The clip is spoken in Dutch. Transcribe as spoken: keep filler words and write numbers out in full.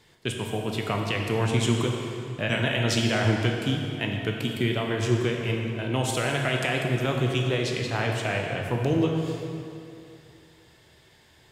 Dus bijvoorbeeld je kan Jack Dorsey zoeken uh, ja. en, en dan zie je daar hun pubkey. En die pubkey kun je dan weer zoeken in uh, Nostr. En dan kan je kijken met welke relays is hij of zij uh, verbonden.